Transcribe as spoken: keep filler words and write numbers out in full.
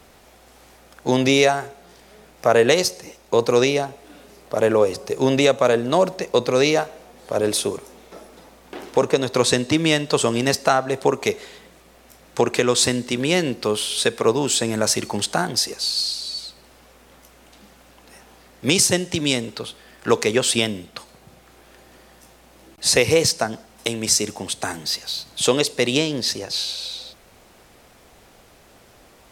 Un día para el este, otro día para el oeste. Un día para el norte, otro día para el sur. Porque nuestros sentimientos son inestables. ¿Por qué? Porque los sentimientos se producen en las circunstancias. Mis sentimientos, lo que yo siento, se gestan en mis circunstancias. Son experiencias.